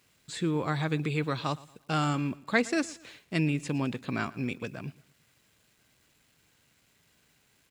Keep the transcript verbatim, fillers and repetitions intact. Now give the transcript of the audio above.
who are having behavioral health um, crisis and need someone to come out and meet with them.